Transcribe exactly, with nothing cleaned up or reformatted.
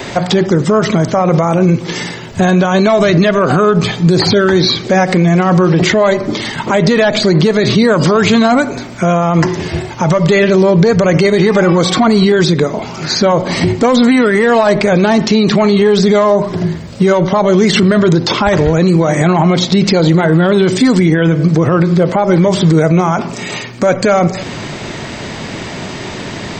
That particular verse, and I thought about it, and, and I know they'd never heard this series back in Ann Arbor, Detroit. I did actually give it here, a version of it. Um, I've updated it a little bit, but I gave it here, but it was twenty years ago. So those of you who are here like uh, nineteen, twenty years ago, you'll probably at least remember the title anyway. I don't know how much details you might remember. There's a few of you here that would heard it. Probably most of you have not. But um,